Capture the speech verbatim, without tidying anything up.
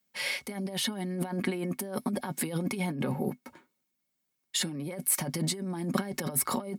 der an der Scheunenwand lehnte und abwehrend die Hände hob. Schon jetzt hatte Jim ein breiteres Kreuz